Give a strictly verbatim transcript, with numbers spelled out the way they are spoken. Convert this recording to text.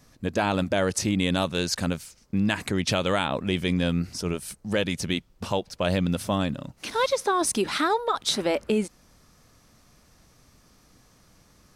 Nadal and Berrettini and others kind of knacker each other out, leaving them sort of ready to be pulped by him in the final. Can I just ask you, how much of it is